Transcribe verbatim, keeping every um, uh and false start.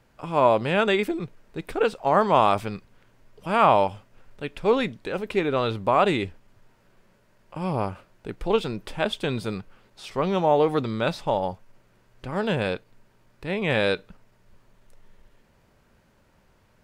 Oh man, they even they cut his arm off, and wow, they totally defecated on his body. Ah, oh, they pulled his intestines and strung them all over the mess hall. Darn it. Dang it.